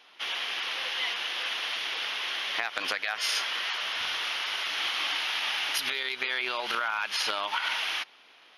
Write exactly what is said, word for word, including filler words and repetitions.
Happens, I guess. It's very, very old rod, so